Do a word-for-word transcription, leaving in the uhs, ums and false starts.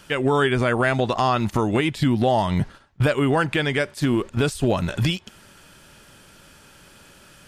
get worried as I rambled on for way too long that we weren't going to get to this one. The